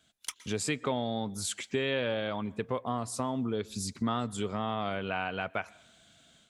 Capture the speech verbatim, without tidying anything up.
Je sais qu'on discutait, euh, on n'était pas ensemble physiquement durant euh, la, la partie